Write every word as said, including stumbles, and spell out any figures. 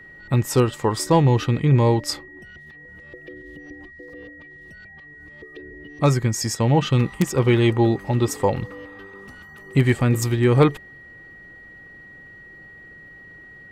and search for slow motion in modes. As you can see, slow motion is available on this phone. If you find this video helpful,